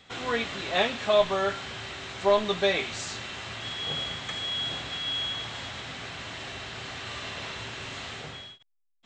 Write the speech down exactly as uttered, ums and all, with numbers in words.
Separate the end cover from the base.